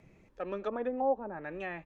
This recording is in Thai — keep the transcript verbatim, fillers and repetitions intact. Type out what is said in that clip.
แต่มึงก็ไม่ได้โง่ขนาดนั้นไง